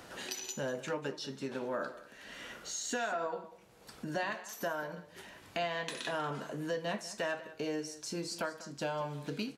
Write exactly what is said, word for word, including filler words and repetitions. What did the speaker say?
The drill bit should do the work. So that's done, and um, the next step is to start to dome the beef